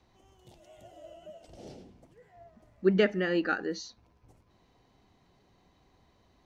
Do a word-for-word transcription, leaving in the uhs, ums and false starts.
We definitely got this.